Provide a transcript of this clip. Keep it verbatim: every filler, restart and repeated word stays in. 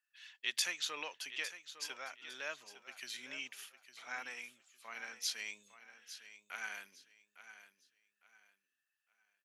It takes a lot to get to that level because you need planning, financing, and